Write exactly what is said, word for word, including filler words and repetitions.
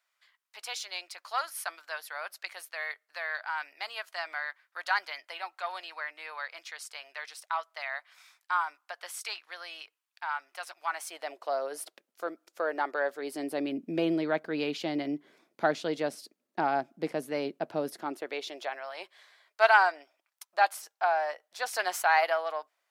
petitioning to close some of those roads because they're they're um, many of them are redundant. They don't go anywhere new or interesting. They're just out there. Um, but the state really um, doesn't want to see them closed for for a number of reasons. I mean, mainly recreation and partially just uh, because they opposed conservation generally. But um, that's uh, just an aside, a little